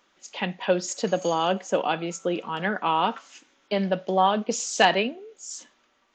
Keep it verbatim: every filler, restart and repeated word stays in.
can post to the blog. So obviously on or off. In the blog settings,